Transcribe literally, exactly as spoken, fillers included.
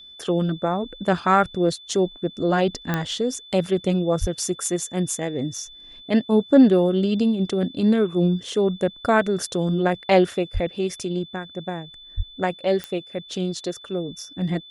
thrown about. The hearth was choked with light ashes. Everything was at sixes and sevens. An open door leading into an inner room showed that Cardlestone, like Elphick, had hastily packed the bag. Like Elphick, had changed his clothes and had